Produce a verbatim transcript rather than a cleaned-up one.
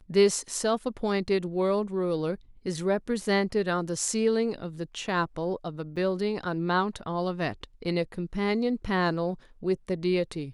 This self-appointed world ruler is represented on the ceiling of the chapel of a building on Mount Olivet in a companion panel with the deity.